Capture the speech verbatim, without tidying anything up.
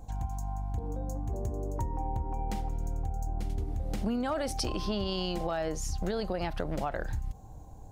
We noticed he was really going after water.